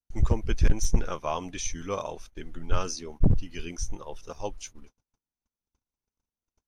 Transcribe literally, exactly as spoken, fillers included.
Kompetenzen erwarben die Schüler auf dem Gymnasium, die geringsten auf der Hauptschule.